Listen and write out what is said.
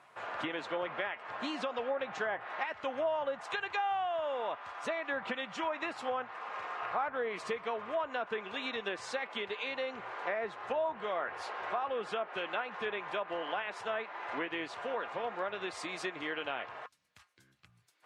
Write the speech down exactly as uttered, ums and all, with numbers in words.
Kim is going back. He's on the warning track. At the wall, it's going to go! Xander can enjoy this one. Padres take a one nothing lead in the second inning as Bogaerts follows up the ninth inning double last night with his fourth home run of the season here tonight.